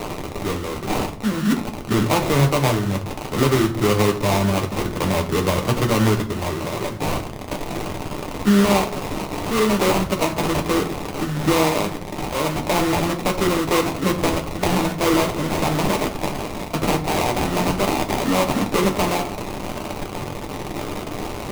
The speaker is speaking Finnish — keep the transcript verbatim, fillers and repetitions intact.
Niin aina tavallinen levyyhtiö hoitaa anaaristoligramaatiota, katsokaa muitakin mallilla. No, kyllä te on tapahtumista ja annan, mutta kyllä te nyt on vähän tällaisen sanonut, että on palavamman, mutta kyllä tämä